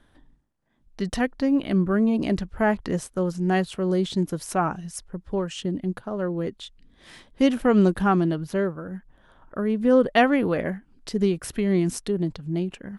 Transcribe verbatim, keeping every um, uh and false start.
Detecting and bringing into practice those nice relations of size, proportion, and color which, hid from the common observer, are revealed everywhere to the experienced student of nature.